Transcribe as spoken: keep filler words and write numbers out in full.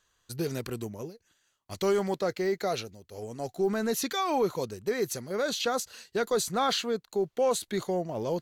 Здивне придумали. А то йому таке і каже, ну то воно, куме, не цікаво виходить. Дивіться, ми весь час якось нашвидку, поспіхом, але от